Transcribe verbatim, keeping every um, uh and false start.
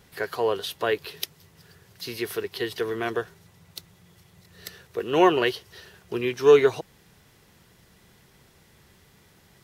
I call it a spike. It's easier for the kids to remember. But normally, when you drill your hole,